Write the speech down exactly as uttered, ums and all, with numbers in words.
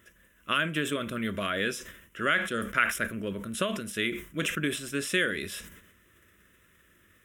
I'm Jesu Antonio Baez, director of Pax Techum Global Consultancy, which produces this series.